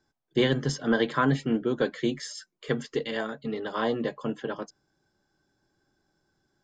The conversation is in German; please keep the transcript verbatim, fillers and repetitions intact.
Während des Amerikanischen Bürgerkriegs kämpfte er in den Reihen der Konföderation.